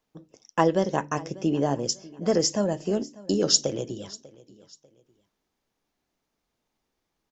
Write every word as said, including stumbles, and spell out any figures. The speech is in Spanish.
Alberga actividades de restauración y hostelería.